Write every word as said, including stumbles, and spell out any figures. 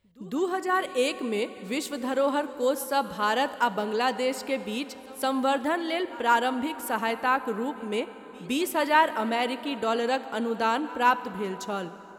दू हजार एक मे विश्व धरोहर कोष सँ भारत आ बांग्लादेश के बीच संवर्धन लेल प्रारंभिक सहायताक रूप मे बीस हजार अमेरिकी डॉलरक अनुदान प्राप्त भेल छल।